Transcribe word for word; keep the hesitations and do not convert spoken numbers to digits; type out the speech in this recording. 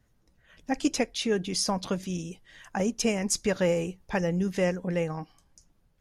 L'architecture du centre-ville a été inspirée par la Nouvelle-Orléans.